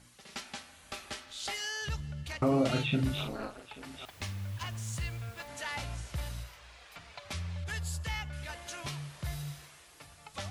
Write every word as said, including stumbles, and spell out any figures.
Oh, açılmış.